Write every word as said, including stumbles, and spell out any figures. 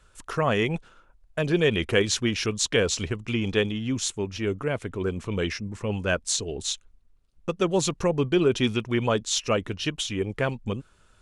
crying, and in any case we should scarcely have gleaned any useful geographical information from that source. But there was a probability that we might strike a gypsy encampment,